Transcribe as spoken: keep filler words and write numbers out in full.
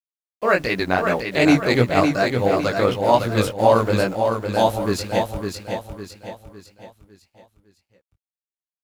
Alright, they did not know anything about that gold that goes off of his arm and then off of his hip.